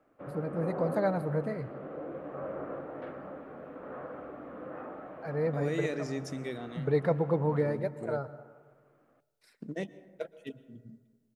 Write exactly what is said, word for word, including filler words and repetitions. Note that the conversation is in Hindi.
सुने तो वैसे कौन सा गाना सुन रहे थे? अरे भाई वही ब्रेकअप, अरिजीत सिंह के गाने। ब्रेकअप बुकअप हो गया है क्या पूरा। तेरा? नहीं,